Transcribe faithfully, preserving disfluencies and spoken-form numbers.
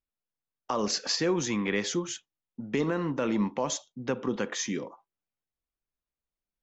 Els seus ingressos vénen de l'impost de protecció.